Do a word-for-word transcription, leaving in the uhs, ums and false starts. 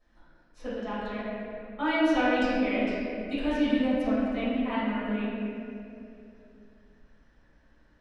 said the doctor. "I am sorry to hear it, because you do that sort of thing admirably."